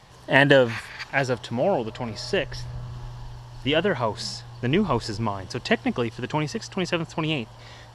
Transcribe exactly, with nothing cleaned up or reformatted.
And of as of tomorrow, the twenty-sixth, the other house, the new house is mine. So technically for the twenty-sixth, twenty-seventh, twenty-eighth,